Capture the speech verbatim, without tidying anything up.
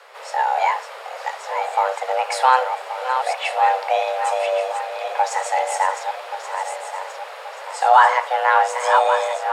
So yeah, let's move on to the next one, which will be the processor itself. So what I have here now is the